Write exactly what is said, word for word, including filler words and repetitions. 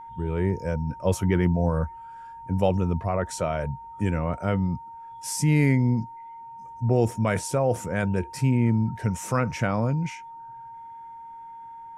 really, and also getting more involved in the product side. You know, I'm seeing both myself and the team confront challenge